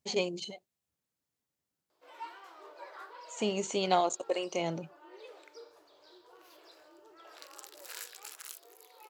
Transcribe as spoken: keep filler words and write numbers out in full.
Gente. Sim, sim, não, eu super entendo.